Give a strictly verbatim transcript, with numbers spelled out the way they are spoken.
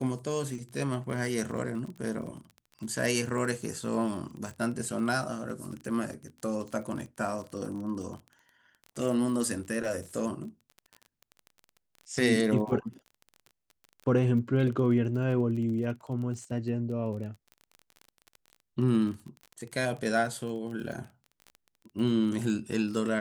como todo sistema, pues hay errores, ¿no? Pero o sea, hay errores que son bastante sonados ahora con el tema de que todo está conectado, todo el mundo, todo el mundo se entera de todo, ¿no? Sí, y por, Pero por ejemplo, el gobierno de Bolivia, ¿cómo está yendo ahora? mm, se cae a pedazos la, mm, el, el dólar